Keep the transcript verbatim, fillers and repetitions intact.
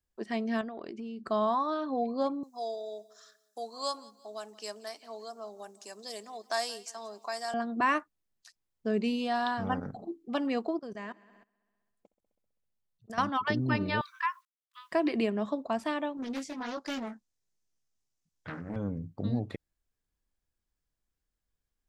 Nội thành Hà Nội thì có Hồ Gươm, Hồ Hồ Gươm, Hồ Hoàn Kiếm đấy, Hồ Gươm là Hồ Hoàn Kiếm rồi đến Hồ Tây, xong rồi quay ra Lăng Bác, rồi đi uh, Văn À, Cúc, Văn Miếu Quốc Tử Giám. Đó, nó loanh quanh cũng nhiều nhau, các các địa điểm nó không quá xa đâu, mình đi xe máy ok mà. à, Ừ. cũng ok.